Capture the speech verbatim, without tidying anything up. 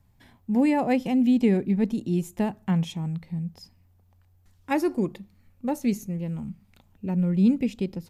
wo ihr euch ein Video über die Ester anschauen könnt. Also gut, was wissen wir nun? Lanolin besteht aus